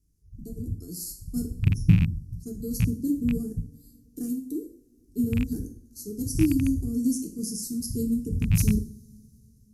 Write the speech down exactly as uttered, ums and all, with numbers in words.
developers or for those people who are trying to learn Hadoop. So that's the reason all these ecosystems came into picture